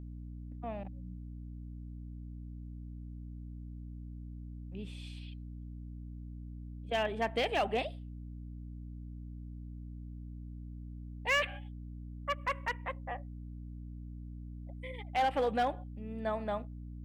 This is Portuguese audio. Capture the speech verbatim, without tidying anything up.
Oh, vixe. Já, já teve alguém? Ela falou não, não, não.